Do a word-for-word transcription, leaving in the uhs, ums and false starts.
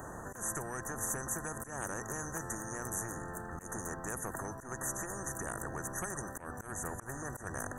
Storage of sensitive data in the D M Z, making it difficult to exchange data with trading partners over the internet.